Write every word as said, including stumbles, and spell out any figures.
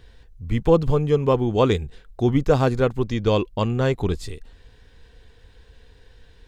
বিপদভঞ্জনবাবু বলেন, কবিতা হাজরার প্রতি দল অন্যায় করেছে